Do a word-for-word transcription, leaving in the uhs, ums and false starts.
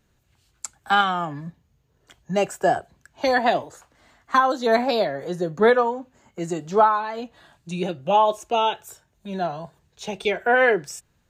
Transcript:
Um, next up, hair health. How's your hair? Is it brittle? Is it dry? Do you have bald spots? You know, check your herbs.